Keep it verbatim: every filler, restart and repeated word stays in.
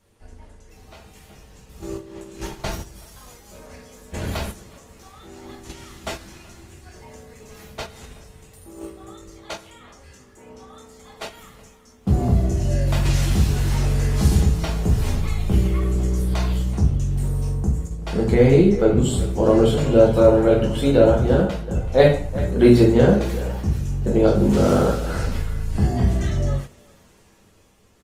Oke, okay, bagus. Orang sudah terreduksi darahnya, eh, regennya. Tinggal guna